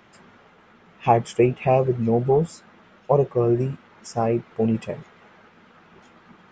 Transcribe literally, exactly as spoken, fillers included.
Had straight hair with no bows, or a curly side ponytail.